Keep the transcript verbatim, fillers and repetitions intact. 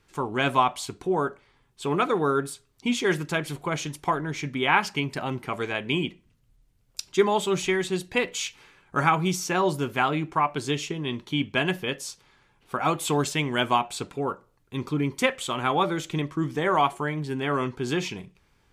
for RevOps support. So in other words, he shares the types of questions partners should be asking to uncover that need. Jim also shares his pitch, or how he sells the value proposition and key benefits for outsourcing RevOps support, including tips on how others can improve their offerings and their own positioning.